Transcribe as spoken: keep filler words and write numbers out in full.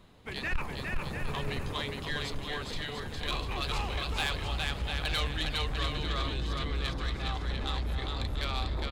I'll be playing Gears of War two or two. That one. I know Reno Drum Drum is drumming it right now. I feel like, uh,